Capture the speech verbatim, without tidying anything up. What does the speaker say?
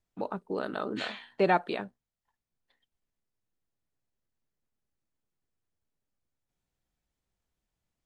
o acudan a una terapia.